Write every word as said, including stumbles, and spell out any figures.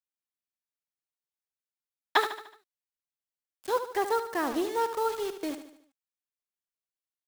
あ、そっかそっか、ウィンナーコーヒーって